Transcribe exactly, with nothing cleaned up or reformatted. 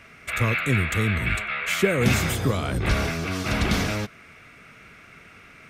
Talk Entertainment. Share and subscribe.